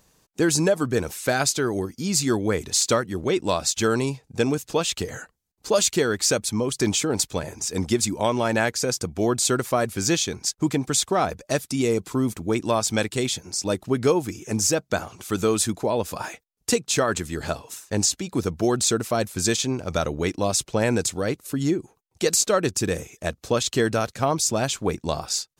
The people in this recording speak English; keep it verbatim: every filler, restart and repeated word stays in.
There's never been a faster or easier way to start your weight loss journey than with PlushCare. PlushCare accepts most insurance plans and gives you online access to board-certified physicians who can prescribe F D A-approved weight loss medications like Wegovy and Zepbound for those who qualify. Take charge of your health and speak with a board-certified physician about a weight loss plan that's right for you. Get started today at plushcare.com slash weight loss.